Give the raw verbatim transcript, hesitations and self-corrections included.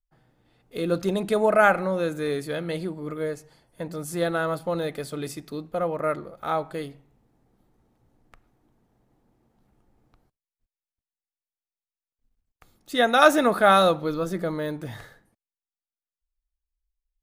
eh, lo tienen que borrar, ¿no? Desde Ciudad de México, creo que es. Entonces ya nada más pone de que solicitud para borrarlo. Ah, ok. Sí, andabas enojado, pues básicamente.